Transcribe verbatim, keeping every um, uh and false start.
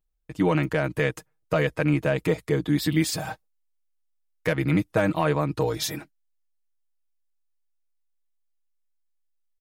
juonenkäänteet tai että niitä ei kehkeytyisi lisää. Kävi nimittäin aivan toisin.